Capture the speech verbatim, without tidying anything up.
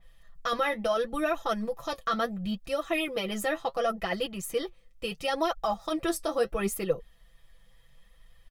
আমাৰ দলবোৰৰ সন্মুখত আমাক দ্বিতীয় শাৰীৰ মেনেজাৰসকলক গালি দিছিল তেতিয়া মই অসন্তুষ্ট হৈ পৰিছিলোঁ।